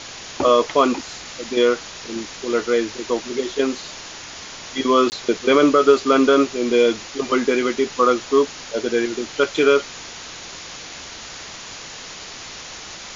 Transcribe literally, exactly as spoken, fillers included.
uh, funds there in collateralized debt obligations. He was with Lehman Brothers London in the Global Derivative Products Group as a derivative structurer.